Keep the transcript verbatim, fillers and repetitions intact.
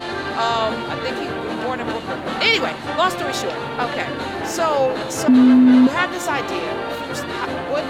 Um, I think he was born in Brooklyn. Anyway, long story short. Okay, so so you had this idea. What